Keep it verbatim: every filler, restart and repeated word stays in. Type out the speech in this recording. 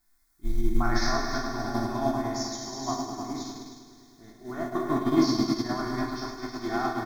E Marechal de Rondon é esse estômago por isso. É, o ecoturismo, que é um evento que já foi criado